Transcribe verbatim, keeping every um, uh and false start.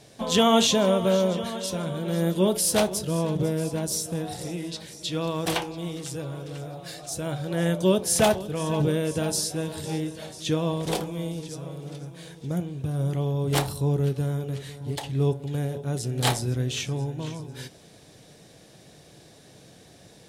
جا شبم صحن قدست را به دست خیش جارو میزنم، صحن قدست را به دست خیش جارو میزنم. من برای خوردن یک لقمه از نظر شما